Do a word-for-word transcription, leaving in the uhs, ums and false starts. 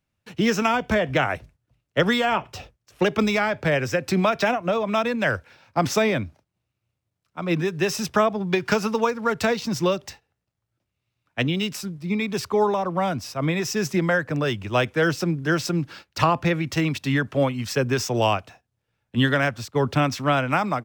He is an iPad guy. Every out, flipping the iPad. Is that too much? I don't know. I'm not in there. I'm saying, I mean, th- this is probably because of the way the rotations looked. And you need some, you need to score a lot of runs. I mean, this is the American League. Like, there's some there's some top-heavy teams, to your point. You've said this a lot. And you're going to have to score tons of runs. And I'm not